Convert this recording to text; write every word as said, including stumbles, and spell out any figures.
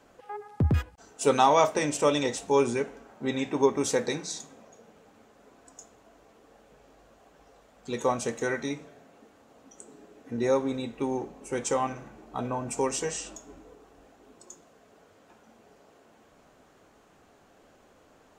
So now after installing export zip, we need to go to settings, click on security, and here we need to switch on unknown sources.